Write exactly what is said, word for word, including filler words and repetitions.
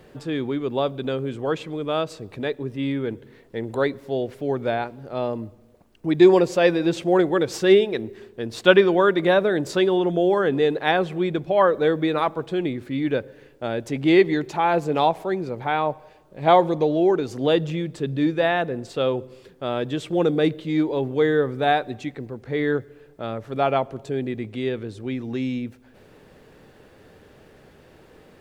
Too, we would love to know who's worshiping with us and connect with you, and, and grateful for that. Um, we do want to say that this morning we're going to sing and, and study the Word together and sing a little more, and then as we depart, there will be an opportunity for you to uh, to give your tithes and offerings of how, however the Lord has led you to do that, and so uh, just want to make you aware of that, that you can prepare uh, for that opportunity to give as we leave